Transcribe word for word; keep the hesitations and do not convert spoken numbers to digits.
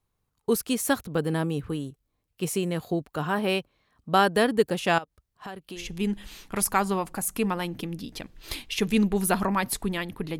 اس کی سخت بدنامی ہوئی کسی نے خوب کہا ہے با درد кашап Що він розказував казки маленьким дітям, що він був за громадську няньку для